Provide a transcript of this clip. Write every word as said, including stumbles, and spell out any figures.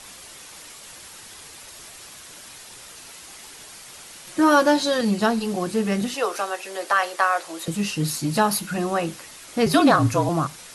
对啊，但是你知道英国这边就是有专门针对大一、大二同学去实习，叫 Spring Week，也就两周嘛。